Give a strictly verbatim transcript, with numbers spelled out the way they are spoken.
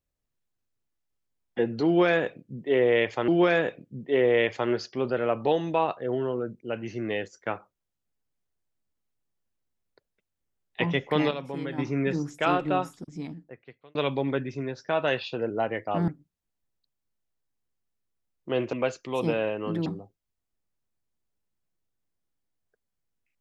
E due eh, fanno, due, eh, fanno esplodere la bomba e uno le- la disinnesca. E che quando la Ok, sì, bomba è no, giusto, disinnescata, giusto, sì. e che quando la bomba è disinnescata esce dell'aria calda, Mm, mentre la bomba sì, esplode non c'è giusto. nulla.